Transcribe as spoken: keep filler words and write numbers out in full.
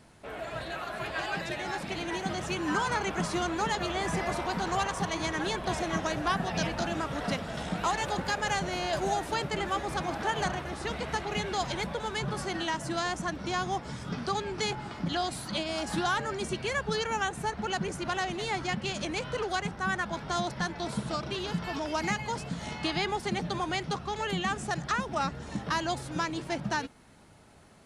Chilenos que le vinieron a decir no a la represión, no a la violencia, por supuesto no a los allanamientos en el Guaymapo, territorio mapuche. Ahora con cámara de Hugo Fuentes les vamos a mostrar la represión que está ocurriendo en estos momentos en la ciudad de Santiago, donde los eh, ciudadanos ni siquiera pudieron avanzar por la principal avenida, ya que en este lugar estaban apostados tanto zorrillos como guanacos, que vemos en estos momentos cómo le lanzan agua a los manifestantes.